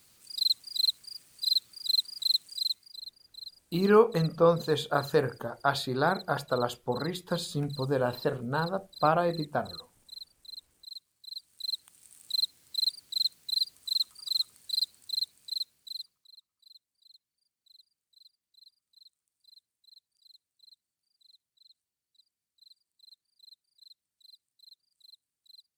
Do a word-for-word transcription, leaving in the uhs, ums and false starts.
Hiro entonces acerca a Sylar hasta las porristas sin poder hacer nada para evitarlo.